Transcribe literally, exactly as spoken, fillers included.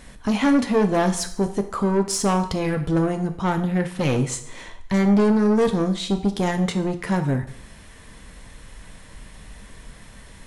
I held her thus with the cold salt air blowing upon her face, and in a little she began to recover.